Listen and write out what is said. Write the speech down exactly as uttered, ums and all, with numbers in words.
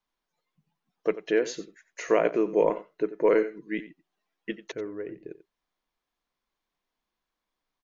But there's a tribal war, the boy reiterated.